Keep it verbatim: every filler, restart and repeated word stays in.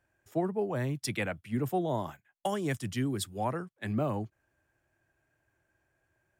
Affordable way to get a beautiful lawn. All you have to do is water and mow